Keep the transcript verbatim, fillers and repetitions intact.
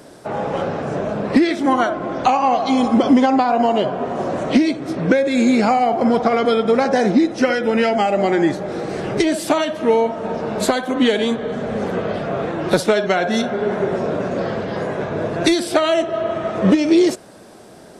هیچ موقع آقا این میگن محرمانه، هیچ بدهی ها و مطالبات دولت در هیچ جای دنیا محرمانه نیست. این سایت رو سایت رو بیارین، اسلاید بعدی. این سایت دویست